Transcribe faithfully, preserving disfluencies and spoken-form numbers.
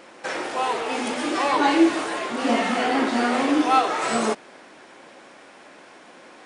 In the fifth place, we have Hannah Jones.